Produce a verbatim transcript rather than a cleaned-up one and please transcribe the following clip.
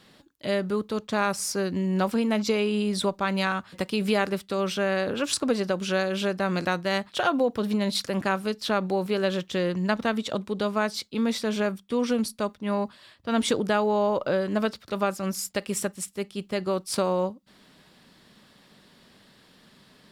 Był to czas nowej nadziei, złapania takiej wiary w to, że, że wszystko będzie dobrze, że damy radę. Trzeba było podwinąć rękawy, trzeba było wiele rzeczy naprawić, odbudować i myślę, że w dużym stopniu to nam się udało, nawet prowadząc takie statystyki tego, co